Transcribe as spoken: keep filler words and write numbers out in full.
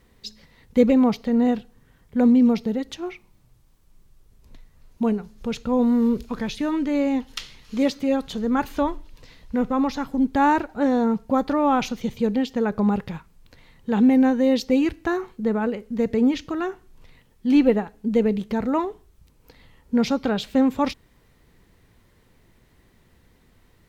¿Debemos tener los mismos derechos? Bueno, pues con ocasión de, de este ocho de marzo nos vamos a juntar eh, cuatro asociaciones de la comarca. Las Ménades de Irta, de, Vale, de Peñíscola, Libera de Benicarló, nosotras FemForce